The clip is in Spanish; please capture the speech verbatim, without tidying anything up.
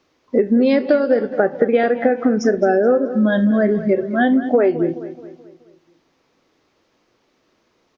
Es nieto del patriarca conservador Manuel Germán Cuello.